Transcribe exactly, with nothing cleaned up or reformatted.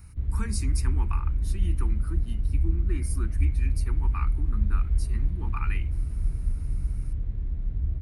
宽型前握把是一种可以提供类似垂直前握把功能的前握把类。